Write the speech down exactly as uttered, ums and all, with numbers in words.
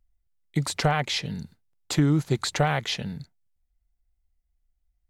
extraction, tooth extraction.